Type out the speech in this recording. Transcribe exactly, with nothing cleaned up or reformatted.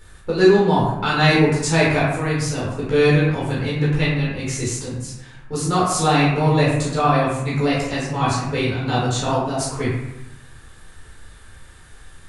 But little Mok, unable to take up for himself the burden of an independent existence, was not slain nor left to die of neglect as might have been another child thus cribbed.